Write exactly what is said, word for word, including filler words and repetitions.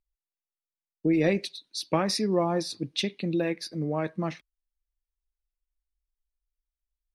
We ate spicy rice with chicken legs and white mushrooms.